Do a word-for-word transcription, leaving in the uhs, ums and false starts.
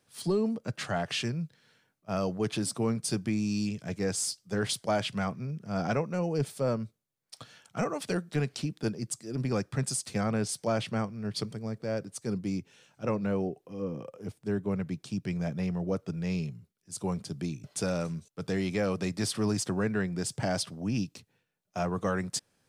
Flume attraction, uh, which is going to be, I guess, their Splash Mountain. Uh, I don't know if um, I don't know if they're going to keep the. It's going to be like Princess Tiana's Splash Mountain or something like that. It's going to be. I don't know uh, if they're going to be keeping that name or what the name is going to be. But, um, but there you go. They just released a rendering this past week uh, regarding. T